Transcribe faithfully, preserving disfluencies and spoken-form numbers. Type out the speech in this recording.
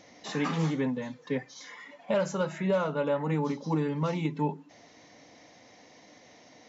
essere indipendente. Era stata affidata alle amorevoli cure del marito